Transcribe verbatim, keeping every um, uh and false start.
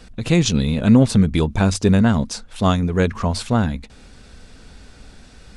Occasionally, an automobile passed in and out, flying the Red Cross flag.